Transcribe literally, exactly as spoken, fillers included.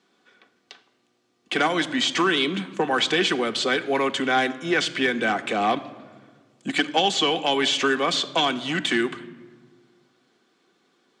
Can always be streamed from our station website, ten twenty-nine E S P N dot com. You can also always stream us on YouTube.